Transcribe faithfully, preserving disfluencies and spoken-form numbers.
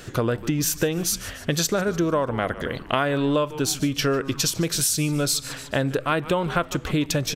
collect these things and just let it do it automatically. I love this feature. It just makes it seamless and I don't have to pay attention